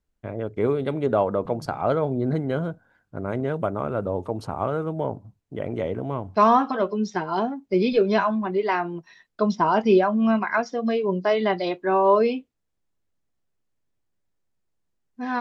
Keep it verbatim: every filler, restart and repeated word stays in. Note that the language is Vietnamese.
À, kiểu giống như đồ đồ công sở đúng không? Nhìn thấy nhớ hồi nãy nhớ bà nói là đồ công sở đó, đúng không? Dạng vậy đúng không? có có đồ công sở thì ví dụ như ông mà đi làm công sở thì ông mặc áo sơ mi quần tây là đẹp rồi, phải